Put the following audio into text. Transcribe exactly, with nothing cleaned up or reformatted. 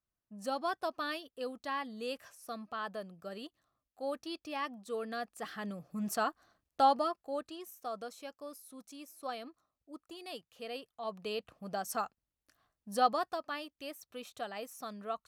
जब तपाईँ एउटा लेख सम्पादन गरी कोटी ट्याग जोड्न चाहनुहुन्छ, तब कोटी सदस्यको सूची स्वयं उत्तिनै खेरै अपडेट हुँदछ जब तपाईँ त्यस पृष्ठलाई संरक्षण